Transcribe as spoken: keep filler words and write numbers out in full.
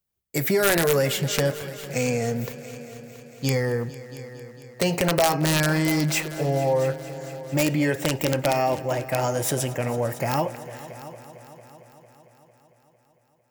if you're in a relationship and you're thinking about marriage, or maybe you're thinking about like, oh, this isn't going to work out,